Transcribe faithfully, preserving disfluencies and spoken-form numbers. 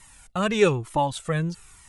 Adieu, false friends.